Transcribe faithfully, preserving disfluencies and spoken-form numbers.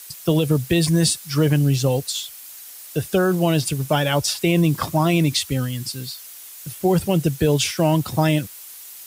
deliver business-driven results. The third one is to provide outstanding client experiences. The fourth one, to build strong client